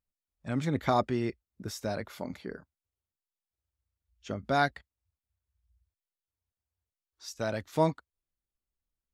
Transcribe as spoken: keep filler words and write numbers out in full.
And I'm just going to copy the static func here. Jump back. Static func.